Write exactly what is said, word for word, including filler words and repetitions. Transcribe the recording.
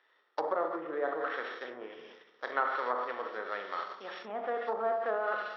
opravdu žili jako křesťané, tak nás to vlastně moc nezajímá. Jasně, to je pohled